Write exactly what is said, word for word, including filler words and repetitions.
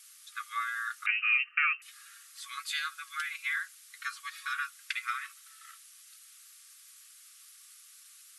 the wire out. So once you have the wire here, because we fed it behind,